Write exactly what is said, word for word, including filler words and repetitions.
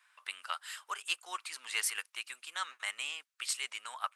Shopping का। और एक और चीज़ मुझे ऐसी लगती है, क्योंकि ना मैंने पिछले दिनों